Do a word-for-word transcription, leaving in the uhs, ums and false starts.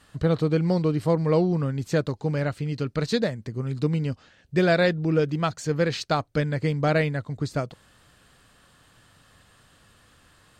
Il campionato del mondo di Formula uno è iniziato come era finito il precedente, con il dominio della Red Bull di Max Verstappen, che in Bahrain ha conquistato